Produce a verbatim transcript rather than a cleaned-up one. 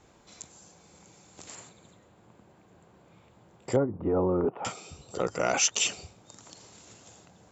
как делают какашки.